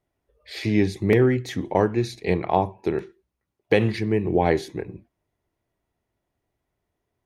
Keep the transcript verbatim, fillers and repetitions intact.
She is married to artist and author Benjamin Wiseman.